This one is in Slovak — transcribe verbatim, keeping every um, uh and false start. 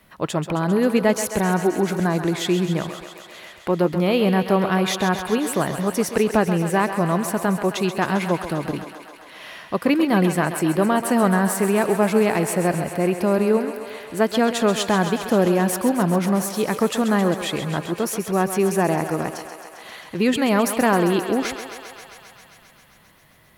o čom plánujú vydať správu už v najbližších dňoch. Podobne je na tom aj štát Queensland, hoci s prípadným zákonom sa tam počíta až v októbri. O kriminalizácii domáceho násilia uvažuje aj Severné teritórium, zatiaľ čo štát Viktória skúma možnosti, ako čo najlepšie na túto situáciu zareagovať. V Južnej Austrálii už